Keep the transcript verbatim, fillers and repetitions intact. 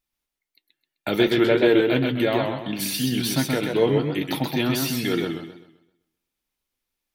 Avec le label Amiga, il signe cinq albums et trente et un singles.